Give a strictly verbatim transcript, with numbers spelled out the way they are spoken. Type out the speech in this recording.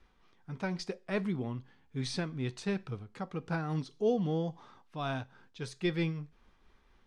And thanks to everyone who sent me a tip of a couple of pounds or more via Just Giving.